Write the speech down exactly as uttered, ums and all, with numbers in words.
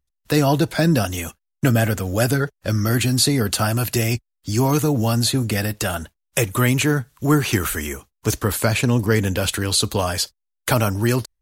They all depend on you. No matter the weather, emergency, or time of day, you're the ones who get it done. At Grainger, we're here for you with professional-grade industrial supplies. Count on real